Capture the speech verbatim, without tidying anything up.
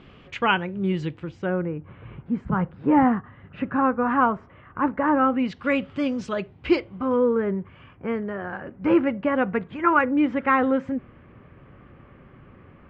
electronic music for Sony. He's like, yeah, Chicago House, I've got all these great things like Pitbull and, and uh, David Guetta, but you know what music I listen to?